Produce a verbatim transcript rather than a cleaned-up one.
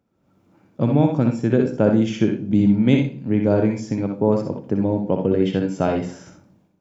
A more considered study should be made regarding Singapore's optimal population size